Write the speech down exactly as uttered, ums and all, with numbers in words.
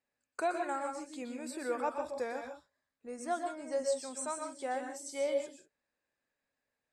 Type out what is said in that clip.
Comme l'a indiqué Monsieur le rapporteur, les organisations syndicales siègent